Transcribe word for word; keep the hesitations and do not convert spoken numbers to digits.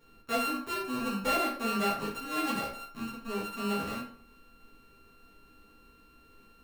I should think you had better find out which room it is and propose some other.